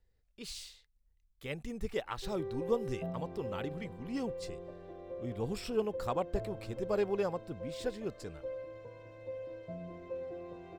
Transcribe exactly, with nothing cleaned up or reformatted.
ইস, canteen থেকে আসা ওই দুর্গন্ধে আমার তো নাড়িভুড়ি গুলিয়ে উঠছে। ওই রহস্যজনক খাবারটা কেউ খেতে পারে বলে আমার তো বিশ্বাসই হচ্ছে না।